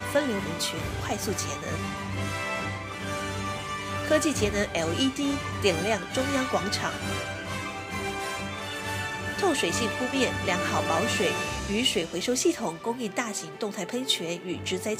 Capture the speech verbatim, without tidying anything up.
分流人群，快速节能。科技节能 L E D 点亮中央广场。透水性铺面，良好保水，雨水回收系统供应大型动态喷泉与植栽。